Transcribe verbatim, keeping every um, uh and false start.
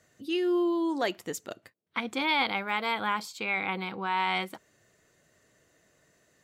You liked this book. I did. I read it last year, and it was